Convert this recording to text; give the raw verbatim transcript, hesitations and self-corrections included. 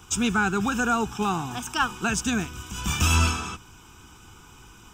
Me by the withered old claw. Let's go. Let's do it.